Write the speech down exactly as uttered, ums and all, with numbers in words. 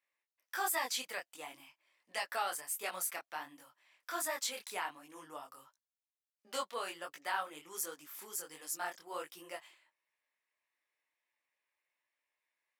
Cosa ci trattiene? Da cosa stiamo scappando? Cosa cerchiamo in un luogo? Dopo il lockdown e l'uso diffuso dello smart working,